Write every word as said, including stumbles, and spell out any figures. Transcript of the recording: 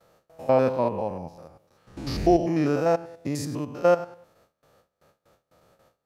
qo'yib qolib qolmoqda. Ushbu quyida institutda